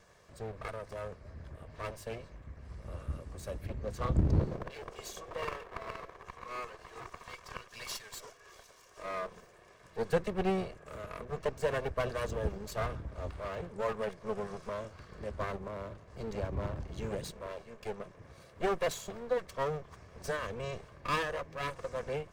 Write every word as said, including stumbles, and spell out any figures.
चाहिँ बाह्र हजार पाँच सय को साइड फिटमा छ। यति सुन्दर ग्लेसियर्स हो। जति पनि हाम्रो कतिजना नेपाली दाजुभाइ हुनुहुन्छ है वर्ल्ड वाइड ग्लोबल रूपमा नेपालमा इन्डियामा युएसमा युकेमा एउटा सुन्दर ठाउँ जहाँ हामी आएर प्रार्थना गर्ने